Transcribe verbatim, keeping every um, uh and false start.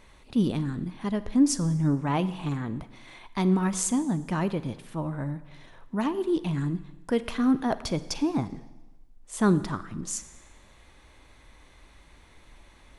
Lady Anne had a pencil in her right hand, and Marcella guided it for her. Raggedy Ann could count up to ten, sometimes.